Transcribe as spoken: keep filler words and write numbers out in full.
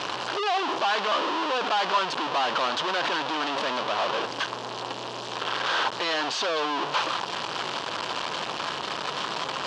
Bygone, let bygones be bygones. We're not going to do anything about it. And so